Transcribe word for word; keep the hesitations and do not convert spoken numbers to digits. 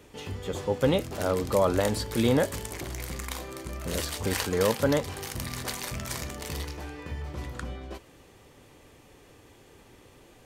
Just open it. Uh, we got a lens cleaner. Let's quickly open it.